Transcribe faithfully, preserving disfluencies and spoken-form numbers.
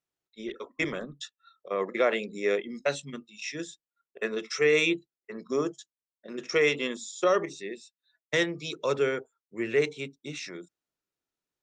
the agreement uh, regarding the uh, investment issues and the trade in goods and the trade in services and the other related issues.